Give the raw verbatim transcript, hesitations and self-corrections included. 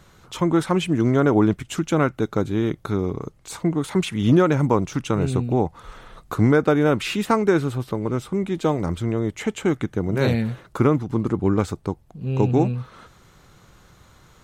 천구백삼십육 년에 올림픽 출전할 때까지 그 천구백삼십이 년에 한 번 출전했었고 음. 금메달이나 시상대에서 섰던 거는 손기정, 남승용이 최초였기 때문에 네. 그런 부분들을 몰랐었던 음. 거고